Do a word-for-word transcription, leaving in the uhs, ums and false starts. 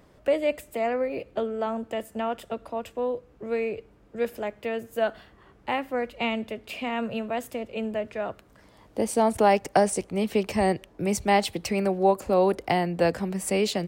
Physics theory alone does not accurately re- reflect the effort and the time invested in the job. That sounds like a significant mismatch between the workload and the compensation.